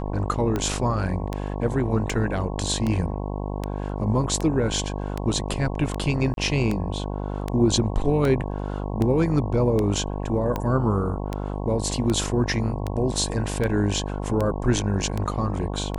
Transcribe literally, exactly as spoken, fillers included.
and colors flying, everyone turned out to see him. Amongst the rest was a captive king in chains, who was employed blowing the bellows to our armorer whilst he was forging bolts and fetters for our prisoners and convicts.